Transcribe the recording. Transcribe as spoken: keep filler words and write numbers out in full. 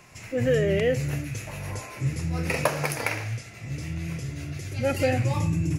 This is Rafael.